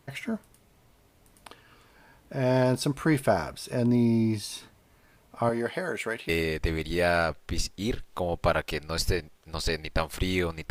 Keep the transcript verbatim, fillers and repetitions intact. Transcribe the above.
texture. And some prefabs. And these are your hairs right here. Eh, debería pues, ir como para que no esté, no sé, ni tan frío ni tan